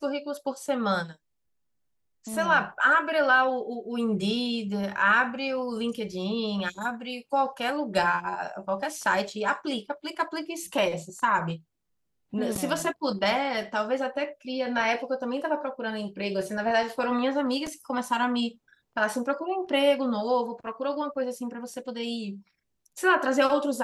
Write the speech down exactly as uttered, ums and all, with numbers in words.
currículos por semana? Sei Hum. lá, abre lá o, o, o Indeed, abre o LinkedIn, abre qualquer lugar, qualquer site e aplica, aplica, aplica e esquece, sabe? N- Se Hum. você puder, talvez até cria. Na época eu também estava procurando emprego, assim, na verdade foram minhas amigas que começaram a me falar assim, procura um emprego novo, procura alguma coisa assim para você poder ir, sei lá, trazer outros